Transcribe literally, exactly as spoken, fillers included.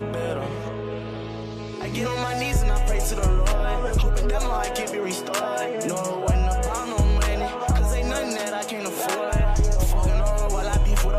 better. I get on my knees and I pray to the Lord, hoping that my life can be restored. No, it wasn't about no money, cause ain't nothing that I can't afford. Fucking all while I be for the